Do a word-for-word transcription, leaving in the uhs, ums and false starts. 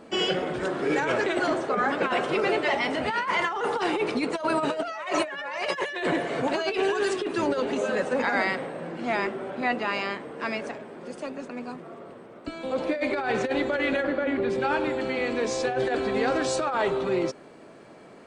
That was a little scar. Oh my god, I came in at the end of that and I was like, you thought we were really bad here, right? we'll, like, we'll just keep doing little pieces of this. All right. Here, here, Diane. I mean, sorry. Just take this, let me go. Okay, guys, anybody and everybody who does not need to be in this set, step to the other side, please.